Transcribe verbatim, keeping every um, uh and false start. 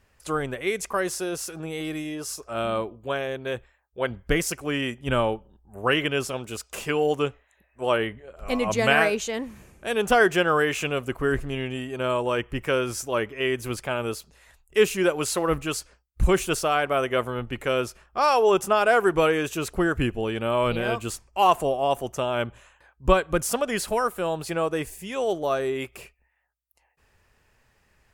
during the AIDS crisis in the eighties, uh, when when basically, you know, Reaganism just killed, like... In a, a generation. Ma- an entire generation of the queer community, you know, like, because, like, AIDS was kind of this issue that was sort of just pushed aside by the government because, oh, well, it's not everybody, it's just queer people, you know, and, yep. and just awful, awful time. But but some of these horror films, you know, they feel like